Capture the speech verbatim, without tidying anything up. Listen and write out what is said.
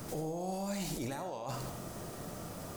โอ้ยอีกแล้วเหรอ